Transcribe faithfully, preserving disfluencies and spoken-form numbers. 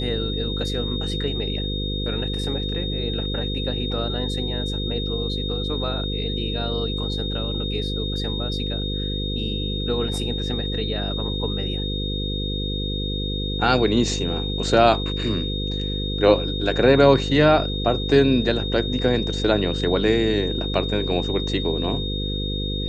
edu- educación básica y media. Pero en este semestre, eh, las prácticas y todas las enseñanzas, métodos y todo eso va eh, ligado y concentrado en lo que es educación básica. Y luego en el siguiente semestre ya vamos con media. Ah, buenísima. O sea, pero la carrera de pedagogía parten ya las prácticas en tercer año, o sea, igual es- las parten como súper chicos, ¿no?